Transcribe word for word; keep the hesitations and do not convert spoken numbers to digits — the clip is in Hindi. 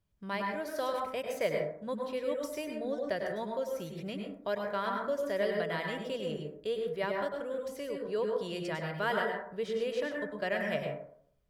माइक्रोसॉफ्ट एक्सेल मुख्य रूप से मूल तत्वों को सीखने और काम को सरल बनाने के लिए एक व्यापक रूप से उपयोग किए जाने वाला विश्लेषण उपकरण है।